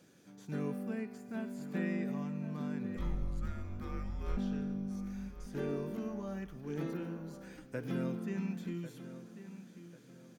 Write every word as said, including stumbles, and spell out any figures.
Snowflakes that stay on my nose and eyelashes, silver white winters that melt into